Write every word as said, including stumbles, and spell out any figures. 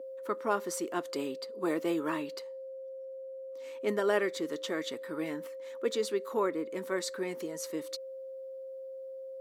For Prophecy Update, where they write, in the letter to the church at Corinth, which is recorded in First Corinthians fifteen,